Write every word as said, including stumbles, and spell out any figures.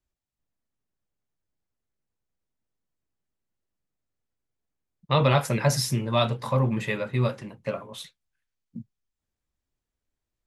اه بالعكس، انا حاسس ان بعد التخرج مش هيبقى في وقت انك تلعب اصلا.